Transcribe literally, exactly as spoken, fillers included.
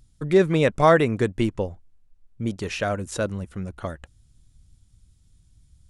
"Forgive me at parting, good people," Mitya shouted suddenly from the cart.